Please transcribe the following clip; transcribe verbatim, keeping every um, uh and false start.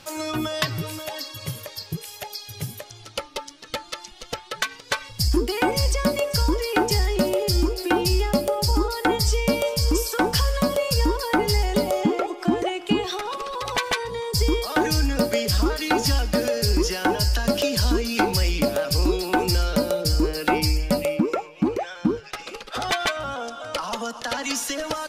तारी सेवा